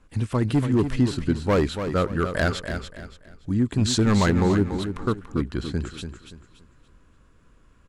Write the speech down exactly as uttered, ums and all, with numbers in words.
And if I give you a piece of advice without your asking, will you consider my motive as perfectly disinterested?